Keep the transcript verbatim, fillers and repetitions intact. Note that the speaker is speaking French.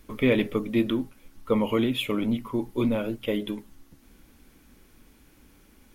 Développé à l'époque d'Edo comme relais sur le Nikkō Onari Kaidō.